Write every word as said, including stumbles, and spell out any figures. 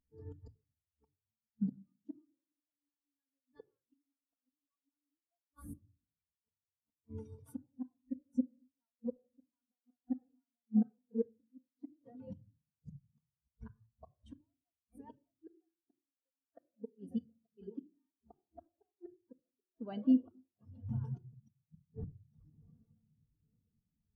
twenty